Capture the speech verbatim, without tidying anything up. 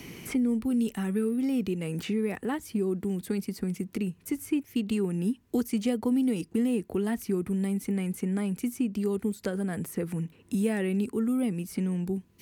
Tinubu ni ààrẹ orílẹ̀-èdè Nàìjíríà láti ọdún twenty twenty-three títí fi di òní. Ó ti jẹ́ gómìnà ìpínlẹ̀ Èkó láti ọdún nineteen ninety-nine títí di ọdún two thousand seven. Ìyá rẹ̀ ni Olúrẹ̀mí Tinubu.